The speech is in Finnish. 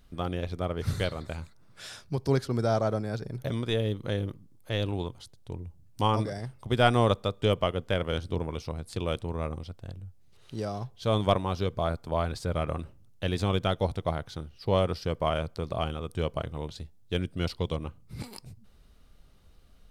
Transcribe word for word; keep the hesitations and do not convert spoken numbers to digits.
niin ei se tarvitse kerran tehdä. Mut tuliko sulla mitään radonia siinä? En mä tiedä, ei, ei, ei luultavasti tullut. Mä oon, okay. Kun pitää noudattaa työpaikan terveys- ja turvallisuusohjeet, silloin ei tule radon säteilyä. Joo. Se on varmaan syöpää aiheuttava aine, se radon. Eli se oli tää kohta kahdeksan. Suojaudu syöpää aiheuttavilta aineilta työpaikallasi. Ja nyt myös kotona.